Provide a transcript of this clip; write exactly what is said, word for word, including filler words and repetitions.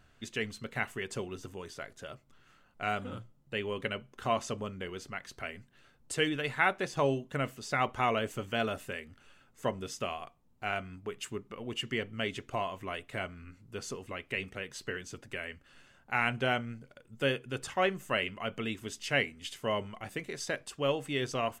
James McCaffrey at all as the voice actor. Um, huh. They were going to cast someone new as Max Payne. Two, they had this whole kind of Sao Paulo favela thing from the start, um, which would which would be a major part of like um, the sort of like gameplay experience of the game. And um, the the time frame, I believe, was changed from, I think it's set twelve years after